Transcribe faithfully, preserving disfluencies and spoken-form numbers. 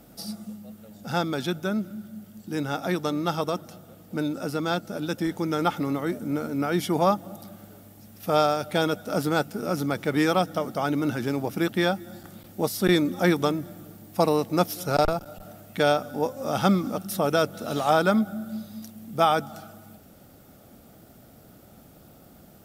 هامة جدا، لأنها أيضا نهضت من الأزمات التي كنا نحن نعيشها، فكانت أزمات أزمة كبيرة تعاني منها جنوب أفريقيا، والصين أيضا فرضت نفسها كأهم اقتصادات العالم بعد